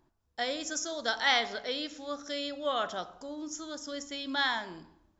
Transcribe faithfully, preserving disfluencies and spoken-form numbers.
Its sold as F. Hayward公司 C C Man